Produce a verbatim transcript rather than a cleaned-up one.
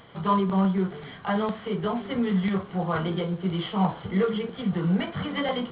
dans les banlieues, a lancé dans ses mesures pour l'égalité des chances l'objectif de maîtriser la lecture.